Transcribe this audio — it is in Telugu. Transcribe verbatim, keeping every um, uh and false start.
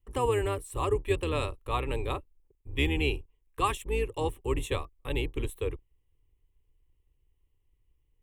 వాతావరణ సారూప్యతల కారణంగా దీనిని కాశ్మీర్ ఆఫ్ ఒడిషా అని పిలుస్తారు.